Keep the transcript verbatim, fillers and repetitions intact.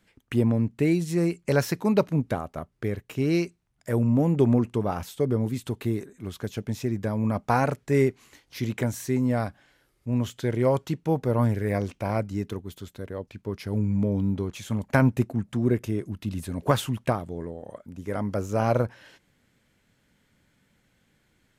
Piemontese è la seconda puntata perché è un mondo molto vasto. Abbiamo visto che lo Scacciapensieri da una parte ci riconsegna uno stereotipo, però in realtà dietro questo stereotipo c'è un mondo, ci sono tante culture che utilizzano. Qua sul tavolo di Gran Bazar